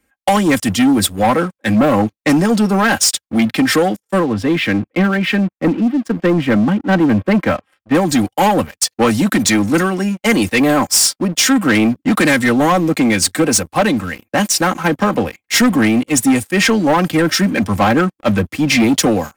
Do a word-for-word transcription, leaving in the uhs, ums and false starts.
All you have to do is water and mow, and they'll do the rest. Weed control, fertilization, aeration, and even some things you might not even think of. They'll do all of it, while you can do literally anything else. With TruGreen, you can have your lawn looking as good as a putting green. That's not hyperbole. TruGreen is the official lawn care treatment provider of the P G A Tour.